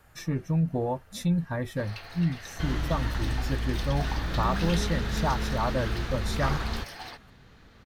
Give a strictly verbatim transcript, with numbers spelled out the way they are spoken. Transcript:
是中国青海省峪岃藏族自治州达多县下辖的一个乡。